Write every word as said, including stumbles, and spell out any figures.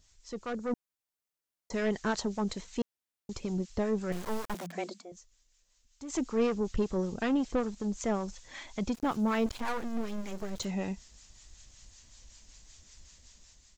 So God removed her in utter want of fear and him with Dover and all other creditors. Disagreeable people who only thought of themselves and did not mind how annoying they were to her.